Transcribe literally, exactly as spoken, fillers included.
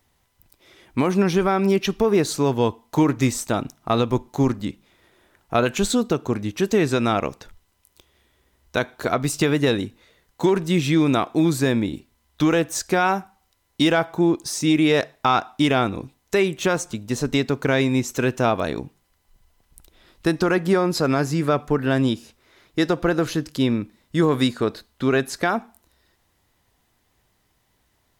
Možno, že vám niečo povie slovo Kurdistan alebo Kurdi. Ale čo sú to Kurdi? Čo to je za národ? Tak, aby ste vedeli, Kurdi žijú na území Turecka, Iraku, Sýrie a Iránu. Tej časti, kde sa tieto krajiny stretávajú. Tento región sa nazýva podľa nich. Je to predovšetkým juhovýchod Turecka,